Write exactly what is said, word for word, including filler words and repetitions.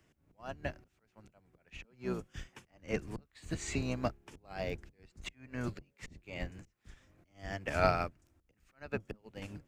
one, the first one that I'm about to show you, and it looks to seem like there's two new leak skins, and uh, in front of a building